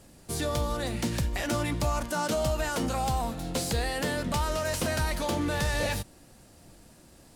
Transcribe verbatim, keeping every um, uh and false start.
E non importa dove andrò, se nel ballo resterai con me.